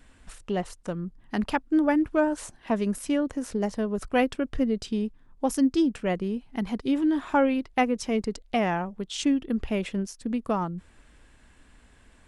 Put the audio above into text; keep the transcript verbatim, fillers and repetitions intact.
left them, and Captain Wentworth, having sealed his letter with great rapidity, was indeed ready, and had even a hurried, agitated air which shewed impatience to be gone.